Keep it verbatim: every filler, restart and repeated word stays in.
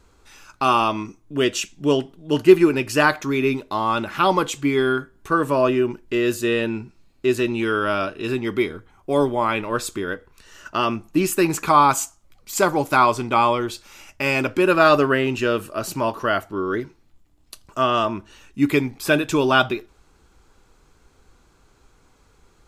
um, which will will give you an exact reading on how much beer per volume is in is in your uh, is in your beer or wine or spirit. Um, these things cost several thousand dollars and a bit of out of the range of a small craft brewery. Um, you can send it to a lab that